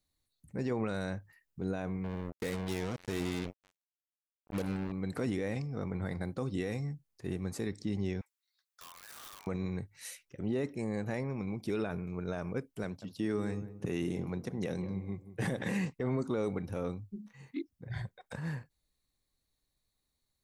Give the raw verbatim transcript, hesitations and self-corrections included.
Nói chung là mình làm càng nhiều á thì mình mình có dự án và mình hoàn thành tốt dự án á, thì mình sẽ được chia nhiều. Mình cảm giác ờ, tháng mình muốn chữa lành, mình làm ít làm chiêu chiêu thôi thì mình chấp nhận cái mức lương bình thường.